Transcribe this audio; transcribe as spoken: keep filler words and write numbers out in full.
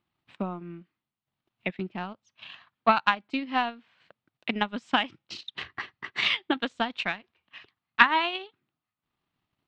from everything else. But I do have another side, another sidetrack. I